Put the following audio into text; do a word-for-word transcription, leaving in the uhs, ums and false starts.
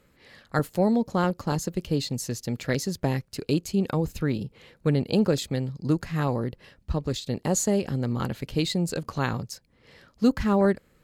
Our formal cloud classification system traces back to eighteen oh three, when an Englishman, Luke Howard, published an essay on the modifications of clouds. Luke Howard